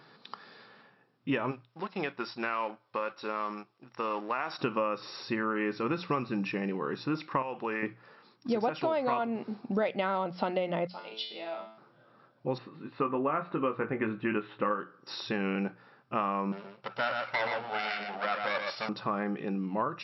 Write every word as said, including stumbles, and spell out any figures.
Yeah, I'm looking at this now, but um, the Last of Us series, oh, this runs in January, so this probably... Yeah, what's going prob- on right now on Sunday nights on H B O? Well, so The Last of Us, I think, is due to start soon. Um, but that probably wrap up sometime in March.